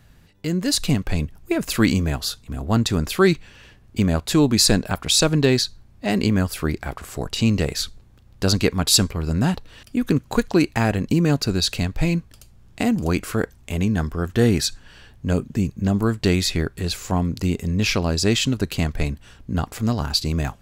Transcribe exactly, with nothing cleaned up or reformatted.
In this campaign, we have three emails, email one, two, and three. Email two will be sent after seven days, and email three after fourteen days. Doesn't get much simpler than that. You can quickly add an email to this campaign and wait for any number of days. Note the number of days here is from the initialization of the campaign, not from the last email.